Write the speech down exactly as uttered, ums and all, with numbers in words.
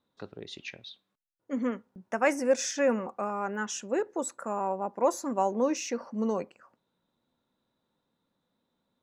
которая сейчас. Мгм. Давай завершим а, наш выпуск а, вопросом, волнующих многих.